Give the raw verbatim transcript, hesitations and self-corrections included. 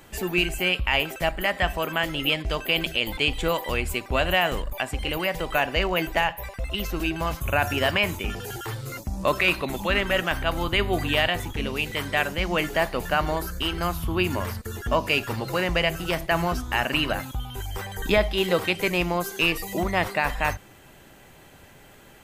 subirse a esta plataforma ni bien toquen el techo o ese cuadrado, así que le voy a tocar de vuelta y subimos rápidamente. Ok, como pueden ver me acabo de buguear, así que lo voy a intentar de vuelta, tocamos y nos subimos. Ok, como pueden ver aquí ya estamos arriba. Y aquí lo que tenemos es una caja